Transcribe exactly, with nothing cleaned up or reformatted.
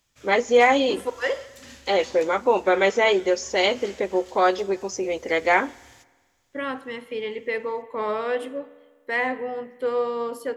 Mas e Não aí? foi? É, foi uma bomba. Mas e aí, deu certo? Ele pegou o código e conseguiu entregar? Pronto, minha filha, ele pegou o código, perguntou se eu